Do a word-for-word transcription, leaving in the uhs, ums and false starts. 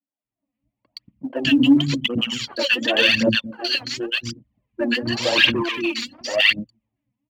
The news was subsidized and the business, the news cycle changed.